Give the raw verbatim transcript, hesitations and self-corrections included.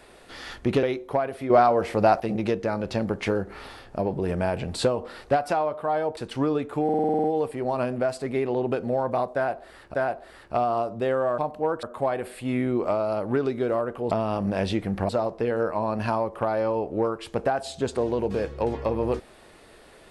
because it takes quite a few hours for that thing to get down to temperature, probably imagine. So that's how a cryo, it's really cool if you want to investigate a little bit more about that. That uh, there are pump works, quite a few uh, really good articles um, as you can browse out there on how a cryo works, but that's just a little bit of a